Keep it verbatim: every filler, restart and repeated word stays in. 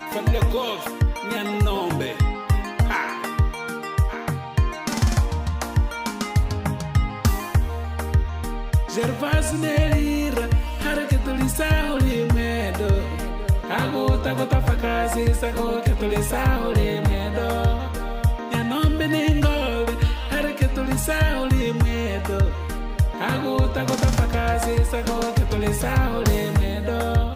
From the coast, Nyanombe. Ha! Gervas Nerira, Harakatulisa Holy Meadow. Agota gota fakazi, Sago Katulisa Holy Meadow. Nyanombe Ningobe, Harakatulisa Holy Meadow. Agota gota fakazi, Sago Katulisa Holy Meadow.